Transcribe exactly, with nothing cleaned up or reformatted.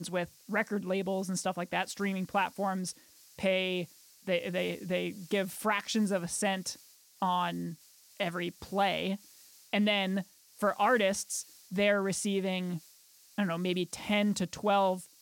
with record labels and stuff like that. Streaming platforms pay, they they they give fractions of a cent on every play. And then for artists, they're receiving, I don't know, maybe ten to twelve